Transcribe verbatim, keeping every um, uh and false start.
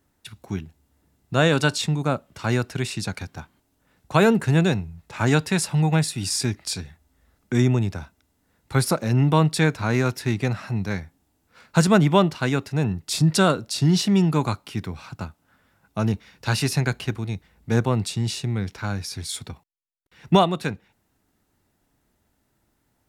십구 일. 나의 여자친구가 다이어트를 시작했다. 과연 그녀는 다이어트에 성공할 수 있을지 의문이다. 벌써 N번째 다이어트이긴 한데 하지만 이번 다이어트는 진짜 진심인 것 같기도 하다. 아니, 다시 생각해보니 매번 진심을 다했을 수도. 뭐 아무튼